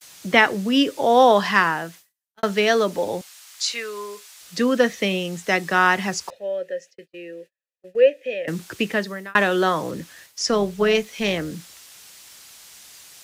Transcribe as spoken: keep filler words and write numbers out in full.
that we all have available to do the things that God has called us to do with him, because we're not alone. So with him.